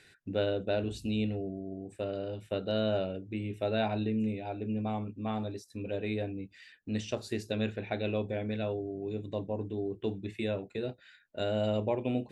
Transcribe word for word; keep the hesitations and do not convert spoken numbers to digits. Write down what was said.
ب- بقاله سنين و... ف... فده بي... فده يعلمني يعلمني مع... معنى الاستمرارية، ان ان الشخص يستمر في الحاجة اللي هو بيعملها ويفضل برضه توب فيها وكده. آه برضه ممكن